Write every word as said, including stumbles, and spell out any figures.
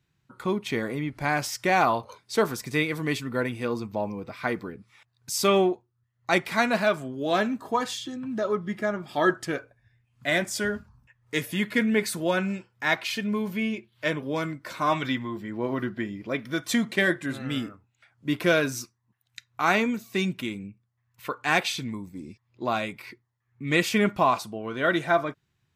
co-chair, Amy Pascal, surfaced containing information regarding Hill's involvement with the hybrid. So I kind of have one question that would be kind of hard to answer. If you could mix one action movie and one comedy movie, what would it be? Like, the two characters mm. meet. Because I'm thinking for action movie, like Mission Impossible, where they already have like